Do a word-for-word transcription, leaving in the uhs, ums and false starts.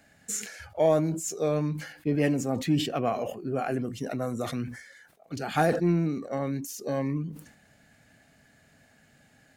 Und ähm, wir werden uns natürlich aber auch über alle möglichen anderen Sachen unterhalten. Und ähm,